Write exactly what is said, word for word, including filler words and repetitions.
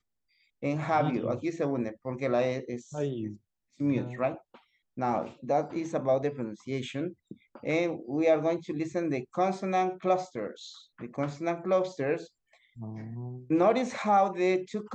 And have you, aquí se une, porque la E es, es mute, right? Now, that is about the pronunciation. And we are going to listen the consonant clusters. The consonant clusters. Mm-hmm. Notice how the two